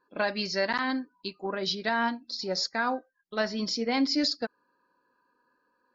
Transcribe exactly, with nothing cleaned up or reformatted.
Revisaran i corregiran, si escau, les incidències que